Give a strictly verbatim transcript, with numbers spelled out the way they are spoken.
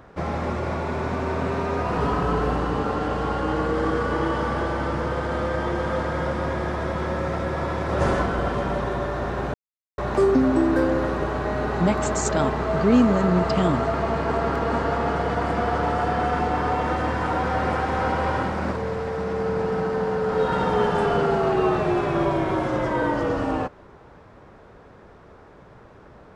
Next stop, Greenland New Town.